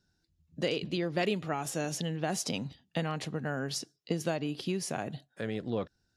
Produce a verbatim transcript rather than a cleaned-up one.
the, the your vetting process and investing in entrepreneurs is that E Q side. I mean, look,